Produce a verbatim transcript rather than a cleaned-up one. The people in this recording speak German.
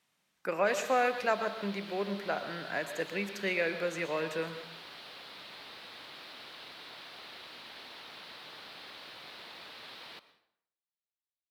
Geräuschvoll klapperten die Bodenplatten, als der Briefträger über sie rollte.